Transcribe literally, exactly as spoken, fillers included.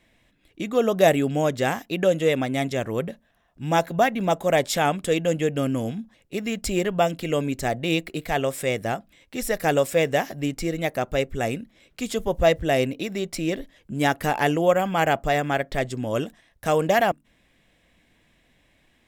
Igolo gari Umoja, idonjo e Manyanja Road, mak badi ma koracham to idonjo Donholm, idhi tir bang' kilomita adek ikalo Fedha, kisekalo Fedha dhi tir nyaka Pipeline, kichopo Pipeline idhi tir nyaka aluora mar apaya mar Taj Mahal, kaw ndara